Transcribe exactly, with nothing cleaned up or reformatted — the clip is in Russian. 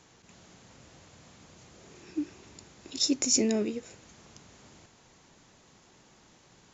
никита зиновьев